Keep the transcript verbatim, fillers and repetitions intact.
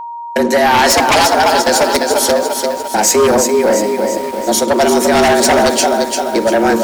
Frente a esas palabras, esos discursos, así o así, nosotros ponemos encima de la mesa los hechos y ponemos